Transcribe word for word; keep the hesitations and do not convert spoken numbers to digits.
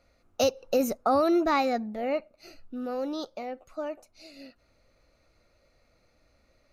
It is owned by the Bert Mooney Airport